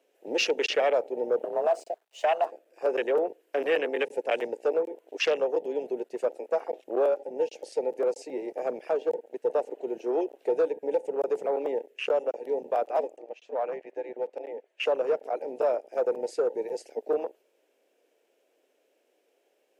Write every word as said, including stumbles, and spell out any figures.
مشوا بالشعارات ولا ما خلاص ان شاء الله هذا اليوم انهينا ملف التعليم الثانوي وان شاء الله غدوه يمضوا الاتفاق نتاعهم ونجح السنه الدراسيه هي اهم حاجه بتضافر كل الجهود. كذلك ملف الوظائف العموميه ان شاء الله اليوم بعد عرض المشروع على الاداريه الوطنيه ان شاء الله يقع الامضاء هذا المساء برئاسه الحكومه.